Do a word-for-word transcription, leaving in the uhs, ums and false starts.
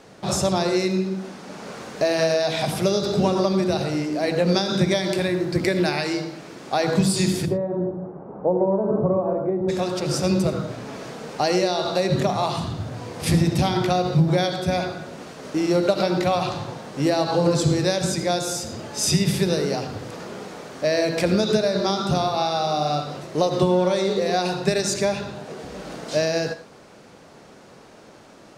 سمعين حفلات كوان لمدة هي أي دمان تجان كنا يتجنن عي أي كوسي فدان والله ربنا هرجيت كالتشر سنتر أي قيب كأه فديتان كبوجاكته يودقن كه يا قول سويدار سجاس سيف ذايا كلمة دري مانتها للدوري درسكه